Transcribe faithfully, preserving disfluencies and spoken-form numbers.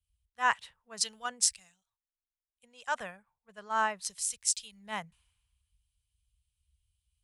That was in one scale. In the other were the lives of sixteen men.